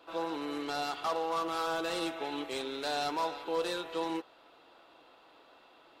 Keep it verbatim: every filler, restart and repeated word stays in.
ما حرم عليكم إلا ما اضطررتم